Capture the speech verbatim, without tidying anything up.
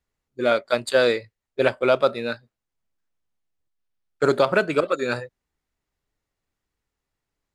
de la cancha de, de la escuela de patinaje. Pero tú has practicado patinaje.